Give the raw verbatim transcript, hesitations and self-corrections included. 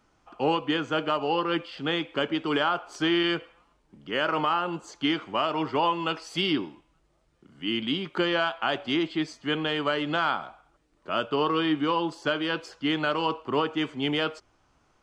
о безоговорочной капитуляции германских вооруженных сил. Великая Отечественная война, которую вел советский народ против немецкого